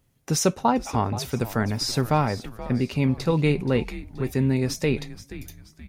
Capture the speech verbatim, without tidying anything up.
The supply ponds for the furnace survived and became Tilgate Lake within the estate.